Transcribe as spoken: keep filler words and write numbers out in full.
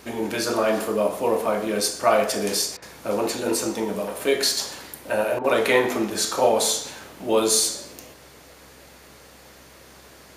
Been in Invisalign for about four or five years prior to this. I wanted to learn something about fixed, uh, and what I gained from this course was